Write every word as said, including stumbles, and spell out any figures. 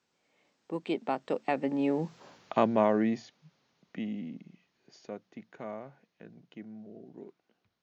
Bukit Batok Avenue Amaris By Santika and Ghim Moh Road